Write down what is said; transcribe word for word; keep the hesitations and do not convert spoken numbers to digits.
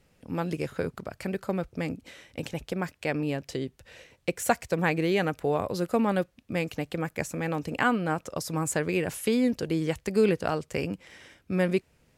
Om man ligger sjuk och bara, kan du komma upp med en, en knäckemacka med typ exakt de här grejerna på. Och så kommer han upp med en knäckemacka som är någonting annat och som han serverar fint och det är jättegulligt och allting. Men vi